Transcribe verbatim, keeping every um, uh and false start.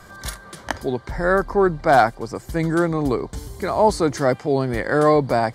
Pull the paracord back with a finger in the loop. You can also try pulling the arrow back